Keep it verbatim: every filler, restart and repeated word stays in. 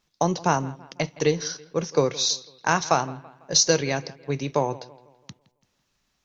Ond pan, edrych, wrth gwrs, a phan, ystyried wedi bod.